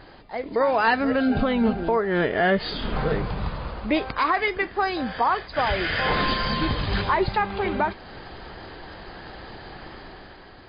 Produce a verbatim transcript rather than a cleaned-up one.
Bro, I haven't been playing Fortnite. I, Be I haven't been playing Box Fight. I stopped playing Box